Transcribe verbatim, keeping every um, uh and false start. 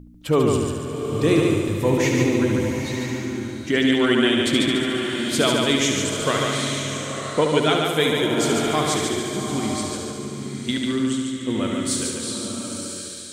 Tozer Daily Devotional Readings. January nineteenth, Salvation's Price. But without faith it is impossible to please Him. Hebrews eleven six.